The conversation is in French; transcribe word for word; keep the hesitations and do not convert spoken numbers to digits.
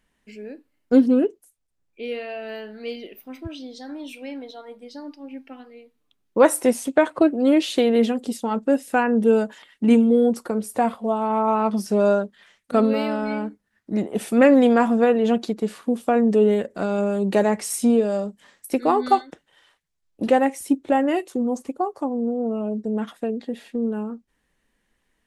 jeu. Mhm. Et euh, mais franchement, j'y ai jamais joué, mais j'en ai déjà entendu parler. Ouais, c'était super connu chez les gens qui sont un peu fans de les montres comme Star Wars, euh, comme Oui, euh, oui. les- même les Marvel, les gens qui étaient fous fans de euh, Galaxy. euh, C'était quoi encore? Mhm. Galaxy Planet ou non? C'était quoi encore le nom euh, de Marvel, ce film-là?